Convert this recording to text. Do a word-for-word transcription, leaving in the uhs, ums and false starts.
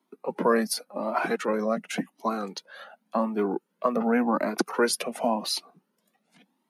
operates a hydroelectric plant on the on the river at Crystal Falls.